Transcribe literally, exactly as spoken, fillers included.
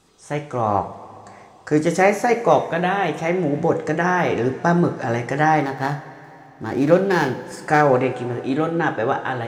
ไส้กรอกคือจะใช้ไส้กรอกก็ได้ใช้หมูบดก็ได้หรือปลาหมึกอะไรก็ได้นะคะมาอิโรนนาสกาวเดกิมาอิโรนนาแปลว่าอะไร